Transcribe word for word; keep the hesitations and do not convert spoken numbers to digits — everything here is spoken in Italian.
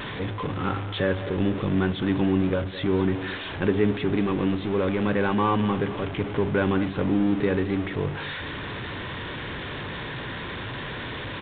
Ecco, ah, certo, comunque è un mezzo di comunicazione. Ad esempio prima quando si voleva chiamare la mamma per qualche problema di salute, ad esempio